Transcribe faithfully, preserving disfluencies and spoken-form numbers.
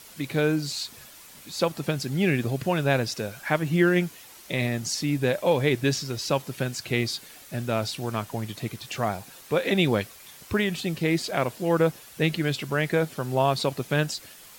because self-defense immunity, the whole point of that is to have a hearing and see that, oh, hey, this is a self-defense case, and thus we're not going to take it to trial. But anyway, pretty interesting case out of Florida. Thank you, Mister Branca from Law of Self-Defense.